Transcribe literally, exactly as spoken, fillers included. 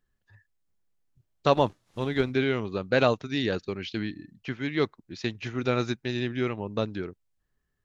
Tamam. Onu gönderiyorum o zaman. Bel altı değil ya, sonuçta bir küfür yok. Senin küfürden haz etmediğini biliyorum, ondan diyorum.